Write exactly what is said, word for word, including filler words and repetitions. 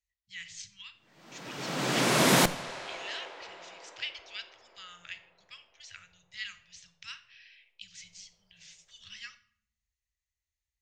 il y a six mois, je suis partie en voyage. Et là, j'avais fait exprès, tu vois, de prendre un, avec mon copain en plus un hôtel un peu sympa. Et on s'est dit, on ne fout rien.